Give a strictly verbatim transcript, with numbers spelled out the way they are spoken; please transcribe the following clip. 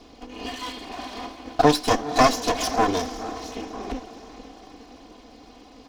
Костя, Костя в школе.